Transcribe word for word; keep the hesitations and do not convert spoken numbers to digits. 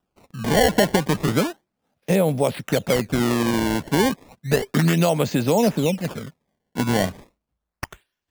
Non, pas contre saison. Et on voit ce qui n'a pas été fait. Ben, une énorme saison la saison prochaine.